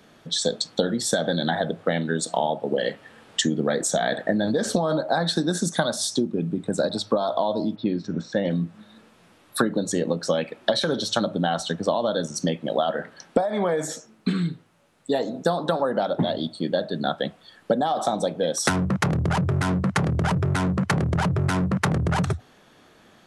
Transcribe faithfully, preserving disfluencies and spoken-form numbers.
set to thirty-seven, and I had the parameters all the way to the right side. And then this one, actually, this is kind of stupid because I just brought all the E Qs to the same frequency, it looks like. I should have just turned up the master because all that is is making it louder. But anyways, yeah, don't, don't worry about it, that E Q. That did nothing. But now it sounds like this.